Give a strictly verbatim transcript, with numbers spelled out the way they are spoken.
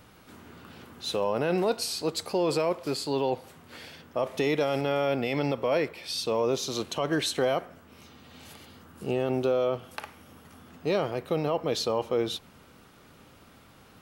So, and then let's let's close out this little update on uh, naming the bike. So this is a Tugger strap, and uh, yeah, I couldn't help myself. I was